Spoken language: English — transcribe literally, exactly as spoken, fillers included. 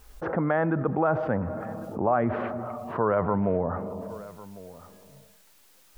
commanded the blessing, life forevermore.